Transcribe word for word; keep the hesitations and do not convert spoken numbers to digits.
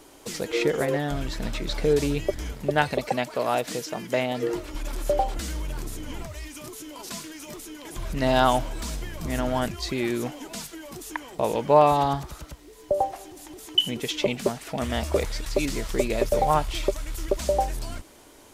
Looks like shit right now. I'm just gonna choose Cody. I'm not gonna connect the live because I'm banned. Now, I'm gonna want to blah blah blah. Let me just change my format quick so it's easier for you guys to watch.